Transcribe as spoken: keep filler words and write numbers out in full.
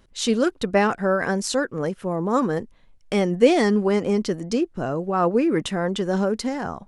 She looked about her uncertainly for a moment and then went into the depot while we returned to the hotel.